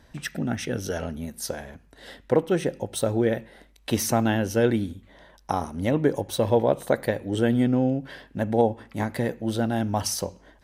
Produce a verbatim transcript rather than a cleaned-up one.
naše zelnice, protože obsahuje kysané zelí a měl by obsahovat také uzeninu nebo nějaké uzené maso.